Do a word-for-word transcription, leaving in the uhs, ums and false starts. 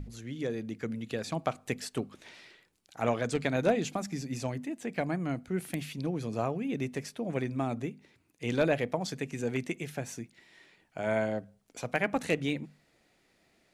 aujourd'hui euh, des communications par texto. Alors, Radio-Canada, je pense qu'ils ils ont été quand même un peu fin finaux. Ils ont dit « Ah oui, il y a des textos, on va les demander. » Et là, la réponse était qu'ils avaient été effacés. Euh, ça paraît pas très bien.